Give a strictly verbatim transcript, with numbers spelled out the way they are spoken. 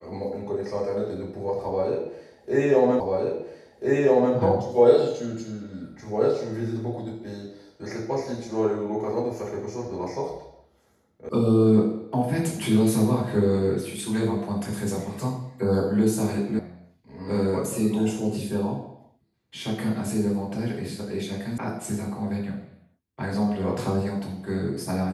une connexion internet et de pouvoir travailler. Et en même temps, et en même temps tu voyages, tu, tu, tu voyages, tu visites beaucoup de pays. Je ne sais pas si tu as eu l'occasion de faire quelque chose de la sorte. Euh, en fait, tu dois savoir que tu soulèves un point très très important. Euh, le Sahel, euh, c'est deux choix différents. Chacun a ses avantages et, et chacun a ses inconvénients. Par exemple, travailler en tant que salarié.